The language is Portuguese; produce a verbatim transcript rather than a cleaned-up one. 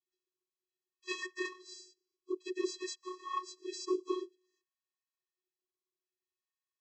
Porque Deus, porque Deus fez por nós, me salvou.